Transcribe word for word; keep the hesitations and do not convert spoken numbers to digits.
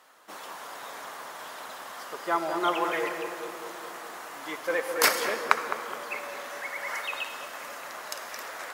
Scopriamo una volée di tre frecce.